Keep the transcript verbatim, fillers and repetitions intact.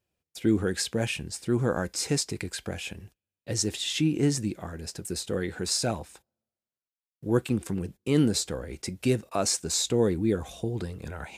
through her expressions, through her artistic expression, as if she is the artist of the story herself, working from within the story to give us the story we are holding in our